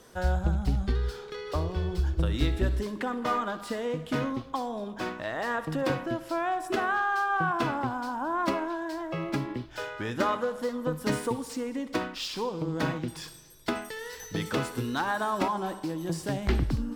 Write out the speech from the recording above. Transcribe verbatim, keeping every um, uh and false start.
So if you think I'm gonna take you home after the first night, with all the things that's associated, sure right. Because tonight I wanna hear you say